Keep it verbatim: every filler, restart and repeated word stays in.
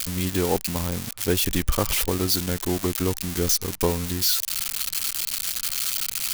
Familie Oppenheim, welche die prachtvolle Synagoge Glockengasse bauen ließ.